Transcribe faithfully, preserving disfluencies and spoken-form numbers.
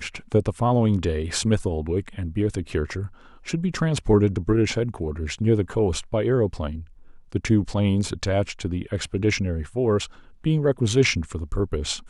that the following day Smith Oldwick and Bertha Kircher should be transported to British headquarters near the coast by aeroplane, the two planes attached to the expeditionary force being requisitioned for the purpose.